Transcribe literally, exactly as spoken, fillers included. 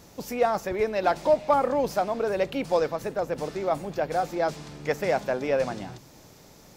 Rusia, se viene la Copa Rusa. A nombre del equipo de Facetas Deportivas, muchas gracias. Que sea hasta el día de mañana.